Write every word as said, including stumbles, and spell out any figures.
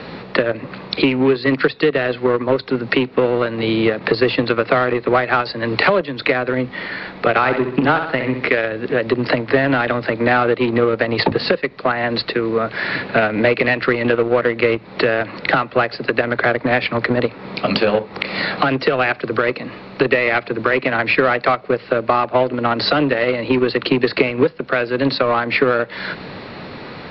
uh, he was interested, as were most of the people in the uh, positions of authority at the White House, in intelligence gathering, but I did not think, uh, I didn't think then, I don't think now, that he knew of any specific plans to uh, uh, make an entry into the Watergate uh, complex at the Democratic National Committee. Until? Until after the break-in. The day after the break-in. I'm sure I talked with uh, Bob Haldeman on Sunday, and he was at Key Biscayne with the president, so I'm sure